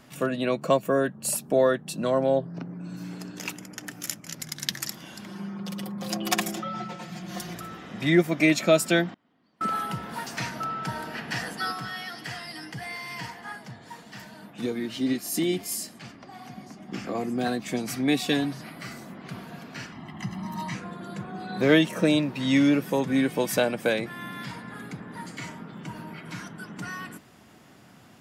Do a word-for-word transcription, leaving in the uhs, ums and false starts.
for, you know, comfort, sport, normal. Beautiful gauge cluster. You have your heated seats, your automatic transmission. Very clean, beautiful, beautiful Santa Fe.